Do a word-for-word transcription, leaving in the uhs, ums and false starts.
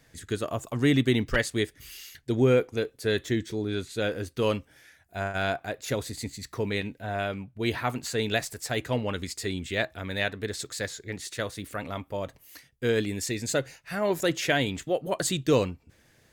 because I've, I've really been impressed with the work that uh, Tuchel has uh, has done uh, at Chelsea since he's come in. Um, we haven't seen Leicester take on one of his teams yet. I mean, they had a bit of success against Chelsea, Frank Lampard, early in the season. So how have they changed? What what has he done?